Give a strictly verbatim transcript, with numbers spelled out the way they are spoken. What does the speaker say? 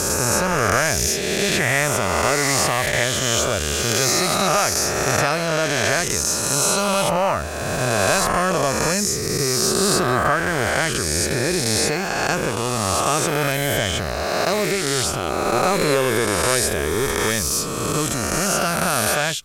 Summer brands. Get your hands on buttery soft cashmere sweaters for just sixty bucks, Italian leather jackets, and so much more. And the best part about Quince, they exclusively partner with factories committed to safe, ethical, and responsible manufacturing. Elevate your style without the elevated price tag with Quince. Go to quince dot com slash